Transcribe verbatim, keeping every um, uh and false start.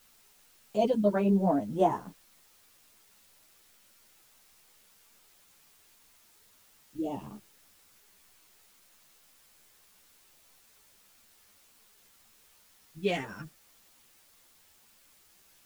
Ed and Lorraine Warren, yeah. Yeah. Yeah.